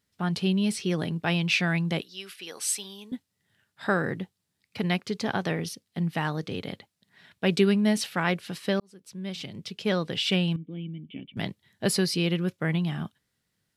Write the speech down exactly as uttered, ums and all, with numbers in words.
spontaneous healing by ensuring that you feel seen, heard, connected to others, and validated. By doing this, Fried fulfills its mission to kill the shame, blame, and judgment associated with burning out,